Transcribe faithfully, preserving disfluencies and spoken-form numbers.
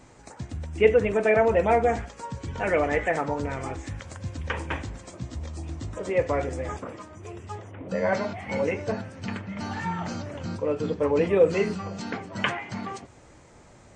ciento cincuenta gramos de masa, una rebanadita de jamón nada más. Así de fácil, vean. Le agarro la bolita con nuestro super bolillo dos mil.